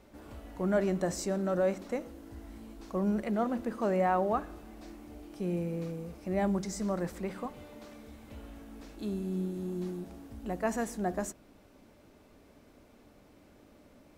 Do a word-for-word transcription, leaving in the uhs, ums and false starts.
con una orientación noroeste, con un enorme espejo de agua que genera muchísimo reflejo. Y la casa es una casa